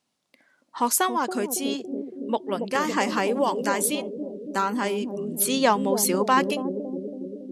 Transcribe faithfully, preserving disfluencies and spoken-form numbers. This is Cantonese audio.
學生話佢知木倫街係喺黃大仙，但係唔知有冇小巴經